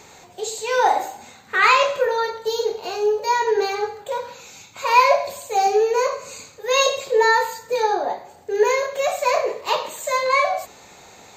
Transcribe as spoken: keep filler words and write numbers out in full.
issues. High protein in the milk helps in weight loss too. Milk is an excellent